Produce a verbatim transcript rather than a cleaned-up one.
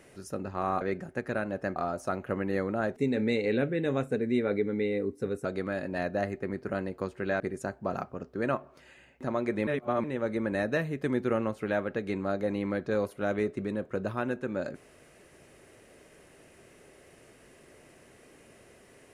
සඳහා වේ ගත කරන්න නැතම් සංක්‍රමණය වුණා. ඉතින් මේ එළඹෙන වසරේදී වගේම මේ උත්සව සගේම නෑදෑ හිත මිතුරන් එක්ක ඕස්ට්‍රේලියාව පිරිසක් බලාපොරොත්තු වෙනවා. තමන්ගේ දෙමළපාමනේ වගේම නෑදෑ හිත මිතුරන් ඕස්ට්‍රේලියාවට ගෙන්වා ගැනීමට ඕස්ට්‍රේලියාවේ තිබෙන ප්‍රධානතම